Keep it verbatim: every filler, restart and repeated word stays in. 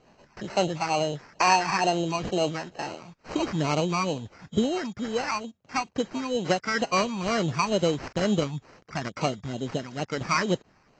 Descendants, I had an emotional breakdown. She's not alone. B N P L helped to fuel record online holiday spending. Credit card debt is at a record high with